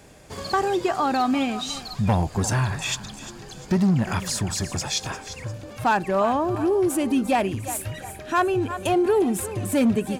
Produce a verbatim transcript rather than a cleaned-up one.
برای آرامش با گذشت بدون افسوس گذشته. فردا روز دیگری است. همین امروز زندگی